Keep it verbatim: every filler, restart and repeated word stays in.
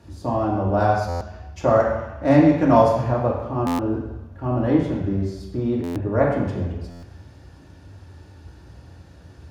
saw in the last chart. And you can also have a com combination of these speed and direction changes.